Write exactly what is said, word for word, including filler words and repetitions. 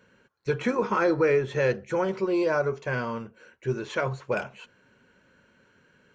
The two highways head jointly out of town to the southwest.